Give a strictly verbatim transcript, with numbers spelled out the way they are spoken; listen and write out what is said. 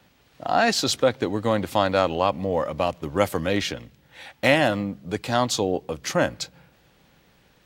I suspect that we're going to find out a lot more about the Reformation and the Council of Trent.